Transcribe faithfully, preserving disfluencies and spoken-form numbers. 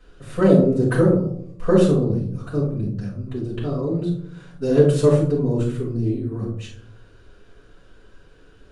A friend, the colonel, personally accompanied them to the towns that had suffered the most from the eruption.